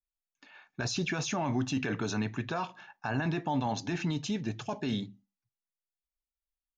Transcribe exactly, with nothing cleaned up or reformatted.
La situation aboutit quelques années plus tard à l'indépendance définitive des trois pays.